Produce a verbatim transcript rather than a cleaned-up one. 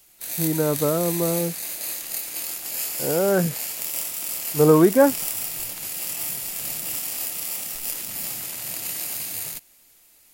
Y nada más. Ay, ¿no lo ubicas?